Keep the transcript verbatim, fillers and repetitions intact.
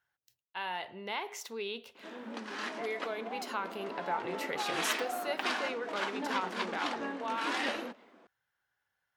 Uh, next week, we're going to be talking about nutrition. Specifically, we're going to be talking about why